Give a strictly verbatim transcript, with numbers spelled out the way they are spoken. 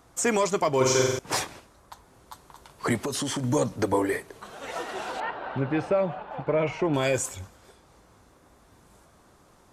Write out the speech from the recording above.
И можно побольше. Хрипотцу судьба добавляет. Написал? Прошу, маэстро.